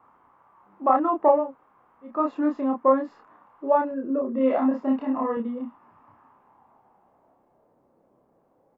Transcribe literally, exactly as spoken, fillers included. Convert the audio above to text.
But no problem, because real Singaporeans, one look they understand can already.